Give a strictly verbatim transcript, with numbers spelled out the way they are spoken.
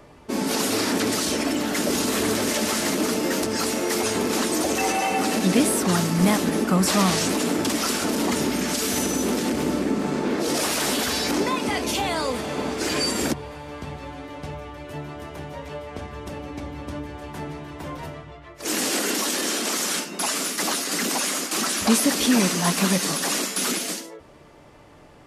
This one never goes wrong. Disappeared like a ripple.